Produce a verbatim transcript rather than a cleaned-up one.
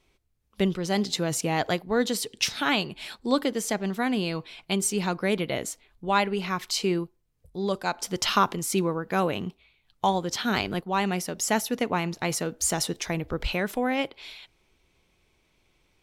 been presented to us yet. Like, we're just trying. Look at the step in front of you and see how great it is. Why do we have to look up to the top and see where we're going all the time? Like, why am I so obsessed with it? Why am I so obsessed with trying to prepare for it?